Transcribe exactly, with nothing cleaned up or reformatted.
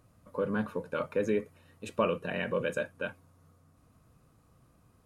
Akkor megfogta a kezét, és palotájába vezette.